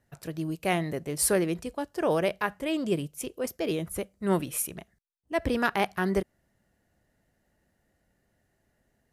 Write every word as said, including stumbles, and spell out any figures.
di Weekend del Sole ventiquattro Ore ha tre indirizzi o esperienze nuovissime. La prima è Under